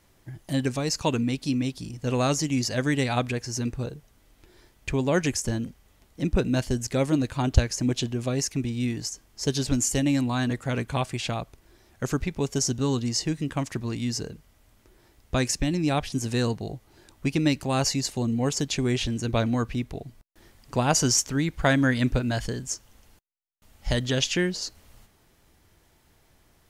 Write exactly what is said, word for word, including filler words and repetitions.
and a device called a Makey Makey that allows you to use everyday objects as input. To a large extent, input methods govern the context in which a device can be used, such as when standing in line at a crowded coffee shop, or for people with disabilities who can comfortably use it. By expanding the options available, we can make Glass useful in more situations and by more people. Glass has three primary input methods: head gestures,